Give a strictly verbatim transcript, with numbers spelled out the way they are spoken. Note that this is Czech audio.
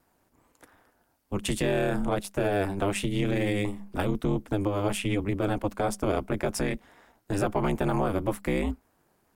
Určitě laďte další díly na YouTube nebo ve vaší oblíbené podcastové aplikaci. Nezapomeňte na moje webovky.